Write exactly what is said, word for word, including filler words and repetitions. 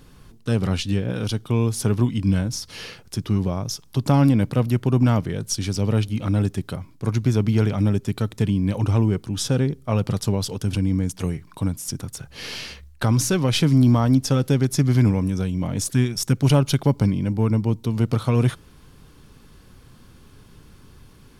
té vraždě řekl serveru iDnes, cituju vás, totálně nepravděpodobná věc, že zavraždí analytika. Proč by zabíjeli analytika, který neodhaluje průsery, ale pracoval s otevřenými zdroji? Konec citace. Kam se vaše vnímání celé té věci vyvinulo, mě zajímá. Jestli jste pořád překvapený, nebo, nebo to vyprchalo rychle?